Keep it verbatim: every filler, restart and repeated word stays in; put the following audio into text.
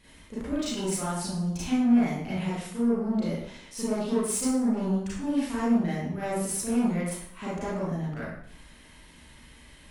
The Portuguese lost only ten men and had four wounded, so that he had still remaining twenty fighting men, whereas the Spaniards had double the number.